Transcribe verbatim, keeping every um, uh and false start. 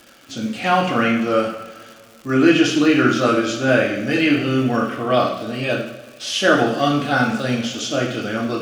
Encountering the religious leaders of his day, many of whom were corrupt, and he had several unkind things to say to them, but